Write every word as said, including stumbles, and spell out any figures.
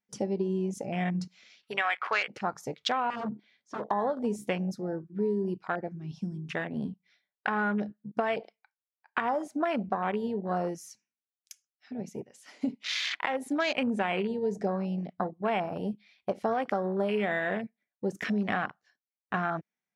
activities, and, you know, I quit a toxic job. So all of these things were really part of my healing journey. Um, but as my body was, how do I say this? As my anxiety was going away, it felt like a layer was coming up. Um,